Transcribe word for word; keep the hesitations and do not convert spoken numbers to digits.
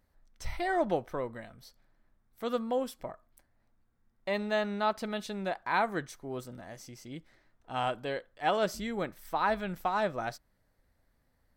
Terrible programs for the most part. And then not to mention the average schools in the S E C. Uh, their L S U went five and five last